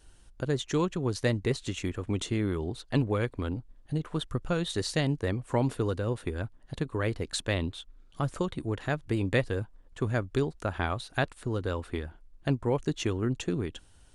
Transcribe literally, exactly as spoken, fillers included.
But as Georgia was then destitute of materials and workmen, and it was proposed to send them from Philadelphia at a great expense, I thought it would have been better to have built the house at Philadelphia, and brought the children to it.